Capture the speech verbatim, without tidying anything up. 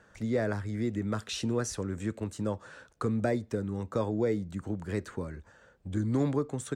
liés à l'arrivée des marques chinoises sur le vieux continent, comme Byton ou encore Wade du groupe Great Wall. De nombreux constructeurs